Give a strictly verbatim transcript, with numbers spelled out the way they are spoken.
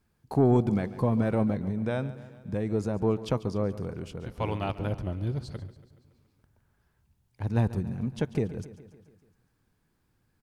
kód, meg kamera, meg minden, de igazából csak az ajtó erős a repülőgépen. Falon át lehet menni ezek szerint? Hát lehet, hogy nem, csak kérdezd.